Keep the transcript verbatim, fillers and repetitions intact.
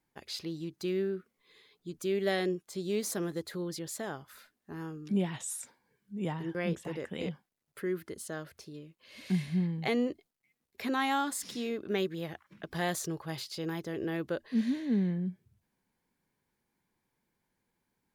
actually you do you do learn to use some of the tools yourself. Um, yes. Yeah, and great exactly. that it, it proved itself to you. Mm-hmm. And can I ask you maybe a, a personal question? I don't know, but mm-hmm.